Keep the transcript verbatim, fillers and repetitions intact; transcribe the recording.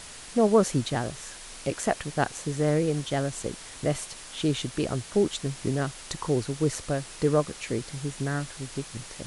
Nor was he jealous, except with that Caesarean jealousy, lest she should be unfortunate enough to cause a whisper derogatory to his marital dignity.